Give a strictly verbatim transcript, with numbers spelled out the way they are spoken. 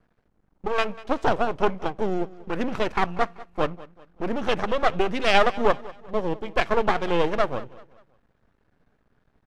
มึงลองทดสอบความอดทนของกูเหมือนที่มึงเคยทำปะฝนเหมือนที่มึงเคยทำเมื่อแบบเดือนที่แล้วแล้วกูแบบโมโหปิ๊งแตกเข้าโรงพยาบาลไปเลยใช่ป่ะฝน